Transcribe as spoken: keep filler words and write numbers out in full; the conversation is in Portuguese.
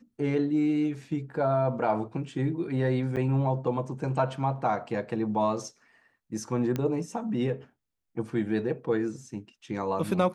ele fica bravo contigo e aí vem um autômato tentar te matar, que é aquele boss escondido, eu nem sabia. Eu fui ver depois, assim, que tinha lá No final, no.